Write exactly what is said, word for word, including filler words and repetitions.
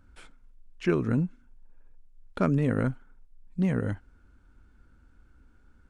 Children, come nearer, nearer.